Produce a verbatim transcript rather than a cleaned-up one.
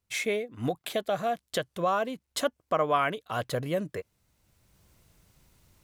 देशे मुख्यतः चत्वारि छत्पर्वाणि आचर्यन्ते।